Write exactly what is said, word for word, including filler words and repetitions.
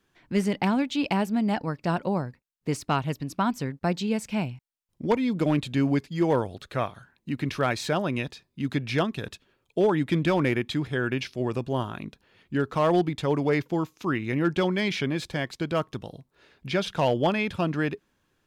Visit allergy asthma network dot org. This spot has been sponsored by G S K. What are you going to do with your old car? You can try selling it, you could junk it, or you can donate it to Heritage for the Blind. Your car will be towed away for free and your donation is tax deductible. Just call one eight hundred